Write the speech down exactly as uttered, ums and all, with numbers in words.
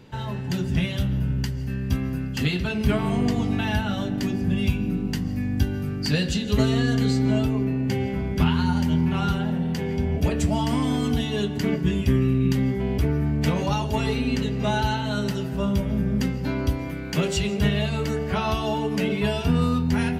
Out with him, she'd been going out with me. Said she'd let us know by tonight which one it would be. So I waited by the phone, but she never called me up. Had